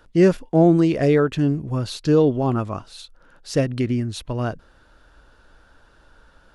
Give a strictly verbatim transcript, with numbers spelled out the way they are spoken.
"If only Ayrton was still one of us," said Gideon Spilett.